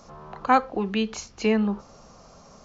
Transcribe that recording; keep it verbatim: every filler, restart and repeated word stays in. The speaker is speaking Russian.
как убить стену